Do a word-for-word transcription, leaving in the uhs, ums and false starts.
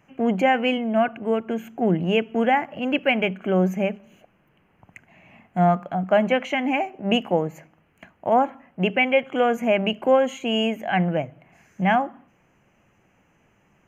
Puja will not go to school, ये पूरा independent clause है, कंजक्शन है बिकॉज, और डिपेंडेंट क्लोज है because she is unwell. Now